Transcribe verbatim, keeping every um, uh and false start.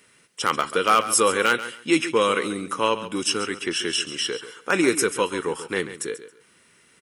چند وقت قبل ظاهراً یک بار این کابل دچار کشش میشه ولی اتفاقی رخ نمیده.